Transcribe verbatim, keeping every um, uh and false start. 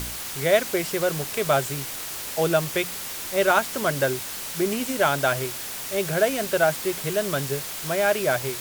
ग़ैर पेशेवर मुक्केबाज़ी ओलंपिक ऐं राष्ट्रमंडल ॿिन्ही जी रांदि आहे ऐं घणई अंतर्राष्ट्रीय खेलनि मंझि मयारी आहे।